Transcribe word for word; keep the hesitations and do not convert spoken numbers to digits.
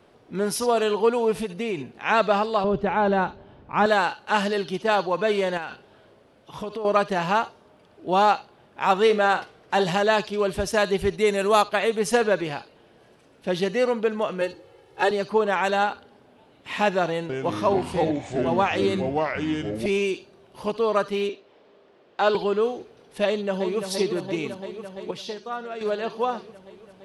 من صور الغلو في الدين عابها الله تعالى على أهل الكتاب وبين خطورتها وعظيم الهلاك والفساد في الدين الواقع بسببها، فجدير بالمؤمن أن يكون على حذر وخوف ووعي في خطورة الغلو، فإنه يفسد الدين. والشيطان أيها الإخوة